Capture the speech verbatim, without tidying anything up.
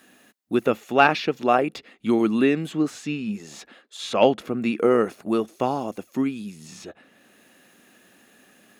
With a flash of light your limbs will seize, salt from the earth will thaw the freeze.